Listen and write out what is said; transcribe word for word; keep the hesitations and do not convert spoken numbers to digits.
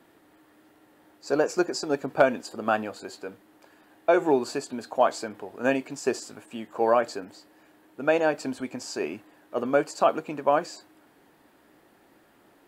So let's look at some of the components for the manual system. Overall, the system is quite simple and only consists of a few core items. The main items we can see are the motor type looking device,